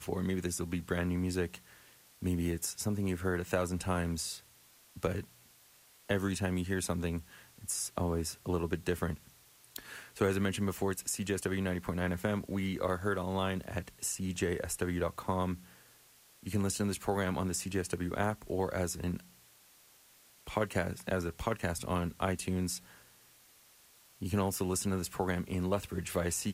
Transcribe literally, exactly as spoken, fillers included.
before. Maybe this will be brand new music. Maybe it's something you've heard a thousand times, but every time you hear something, it's always a little bit different. So as I mentioned before, it's C J S W ninety point nine F M. We are heard online at C J S W dot com. You can listen to this program on the C J S W app or as an podcast, as a podcast on iTunes. You can also listen to this program in Lethbridge via C